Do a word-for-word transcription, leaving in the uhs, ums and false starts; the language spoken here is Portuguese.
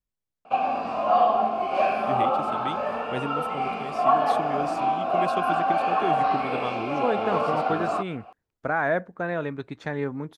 de hate, assim, bem, mas ele não ficou muito conhecido, ele sumiu assim e começou a fazer aqueles conteúdos de comida maluca. Foi, então, foi uma coisa assim, pra época, né, eu lembro que tinha ali muitos